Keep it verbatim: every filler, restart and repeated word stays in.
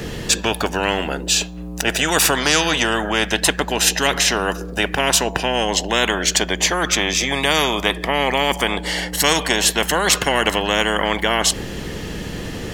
Book of Romans. If you are familiar with the typical structure of the Apostle Paul's letters to the churches, you know that Paul often focused the first part of a letter on gospel.